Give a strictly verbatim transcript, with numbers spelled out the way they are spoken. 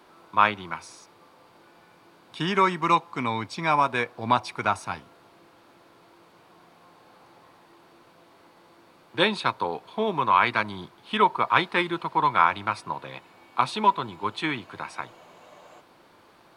参ります。黄色いブロックの内側でお待ちください。電車とホームの間に広く空いているところがありますので、足元にご注意ください。